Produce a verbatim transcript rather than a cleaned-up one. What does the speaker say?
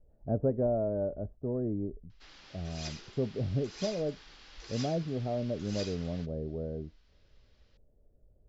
That's like a a story. Um, so it's kind of like, it reminds me of How I Met Your Mother in one way, whereas